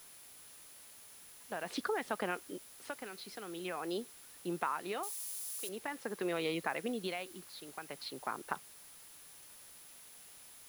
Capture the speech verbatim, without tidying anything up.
Allora, siccome so che, non, so che non ci sono milioni in palio, quindi penso che tu mi voglia aiutare, quindi direi il cinquanta e cinquanta.